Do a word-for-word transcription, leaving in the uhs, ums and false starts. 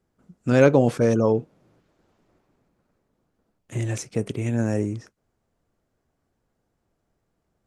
No era como Fede Lobo. En la cicatriz en la nariz.